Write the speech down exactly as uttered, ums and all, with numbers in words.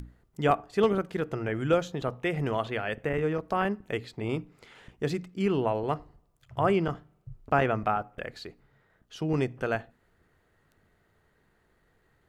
Ja silloin kun sä oot kirjoittanut ne ylös, niin sä oot tehnyt asiaa eteen jo jotain, eiks niin? Ja sit illalla, aina päivän päätteeksi, suunnittele